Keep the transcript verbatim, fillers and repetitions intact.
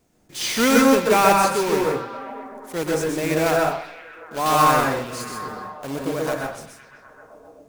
Truth of God's story for this made up lie. And look at what happens.